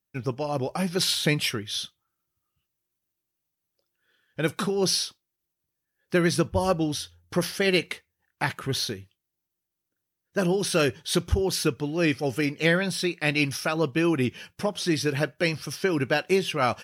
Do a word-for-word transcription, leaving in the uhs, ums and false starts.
of the Bible over centuries. And of course, there is the Bible's prophetic accuracy. That also supports the belief of inerrancy and infallibility, prophecies that have been fulfilled about Israel